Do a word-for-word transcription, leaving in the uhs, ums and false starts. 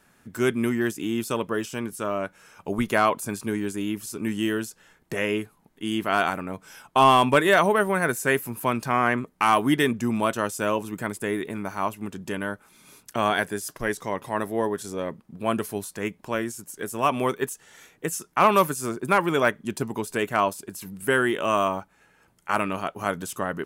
good New Year's Eve celebration. It's uh, a week out since New Year's Eve, so New Year's Day, Eve, I, I don't know. Um, but yeah, I hope everyone had a safe and fun time. Uh, we didn't do much ourselves. We kind of stayed in the house. We went to dinner uh, at this place called Carnivore, which is a wonderful steak place. It's it's a lot more. It's it's I don't know if it's a, it's not really like your typical steakhouse. It's very uh I don't know how, how to describe it.